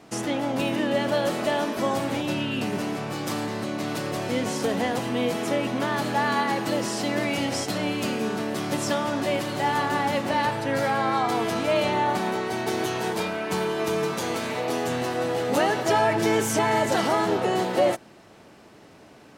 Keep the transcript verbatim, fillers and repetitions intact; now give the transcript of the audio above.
Best thing you ever done for me is to help me take my life less seriously. It's only life after all, yeah. Well, darkness has a hunger.